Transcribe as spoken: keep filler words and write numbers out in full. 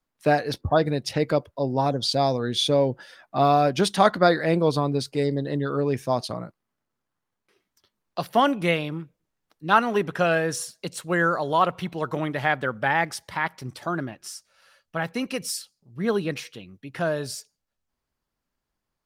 that is probably going to take up a lot of salary. So uh, just talk about your angles on this game and, and your early thoughts on it. A fun game, not only because it's where a lot of people are going to have their bags packed in tournaments, but I think it's really interesting because